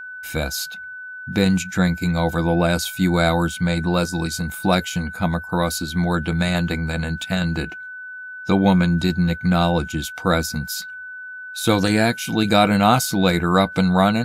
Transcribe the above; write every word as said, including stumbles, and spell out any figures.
fest. Binge drinking over the last few hours made Leslie's inflection come across as more demanding than intended. The woman didn't acknowledge his presence. "So they actually got an oscillator up and running?"